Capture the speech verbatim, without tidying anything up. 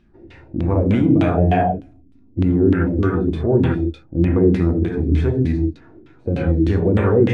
And what I mean by that, in your thirties or forties, anybody in their fifties or sixties, seventies, whatever age,